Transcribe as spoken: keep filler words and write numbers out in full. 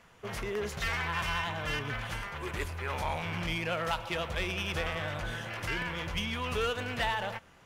His child. But if you want me to rock your baby, let me be your loving daddy.